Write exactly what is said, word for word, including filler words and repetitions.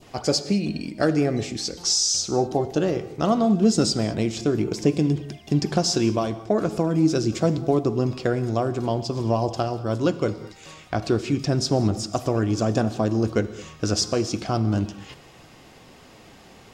Access P, R D M issue six. Roll report today. An unknown businessman, age thirty, was taken into custody by port authorities as he tried to board the blimp carrying large amounts of a volatile red liquid. After a few tense moments, authorities identified the liquid as a spicy condiment